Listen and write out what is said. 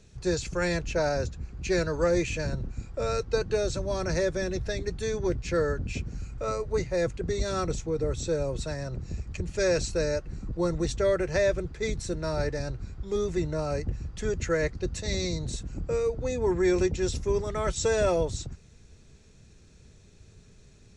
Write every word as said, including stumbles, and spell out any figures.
disfranchised generation uh, that doesn't want to have anything to do with church. Uh, we have to be honest with ourselves and confess that when we started having pizza night and movie night to attract the teens, uh, we were really just fooling ourselves.